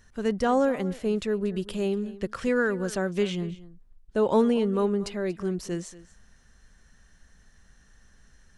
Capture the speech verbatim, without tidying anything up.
For the duller and fainter we became, the clearer was our vision, though only in momentary glimpses.